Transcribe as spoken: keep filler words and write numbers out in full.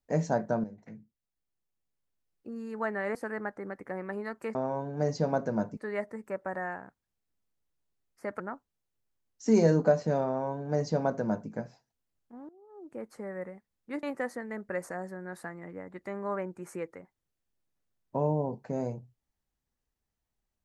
Exactamente. Y bueno, eres de matemáticas. Me imagino que Con mención matemática. estudiaste que para ser, ¿no? Sí, educación, mención matemáticas. Mm, qué chévere. Yo estoy en administración de empresas hace unos años ya. Yo tengo veintisiete. Oh, ok.